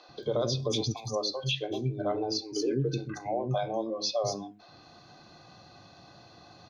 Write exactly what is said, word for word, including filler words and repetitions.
Избираться посредством голосов членов Генеральной Ассамблеи путем прямого тайного голосования.